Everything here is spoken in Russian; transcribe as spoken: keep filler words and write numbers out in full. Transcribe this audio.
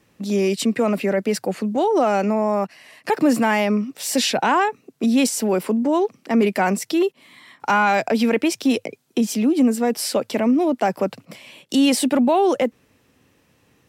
чемпионов европейского футбола, но, как мы знаем, в США есть свой футбол, американский, а европейский эти люди называют сокером, ну вот так вот. И Супербоул — это